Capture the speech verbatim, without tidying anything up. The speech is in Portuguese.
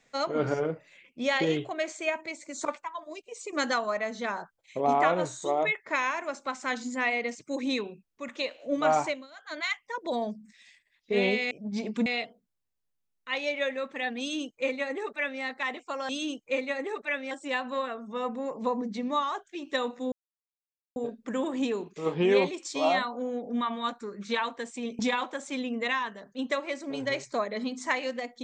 Aham, E aí sim, comecei a pesquisar, só que estava muito em cima da hora já. E estava claro, claro. super caro as passagens aéreas para o Rio, porque uma Ah, semana, né? Tá bom. sim. De- Aí ele olhou para mim, ele olhou para minha cara e falou assim, ele olhou para mim assim, ah, vou- vamos, vamos de moto então para o Rio. Pro E Rio, ele tinha claro. um- uma moto de alta, ci- de alta cilindrada. Então, resumindo a Aham. história, a gente saiu daqui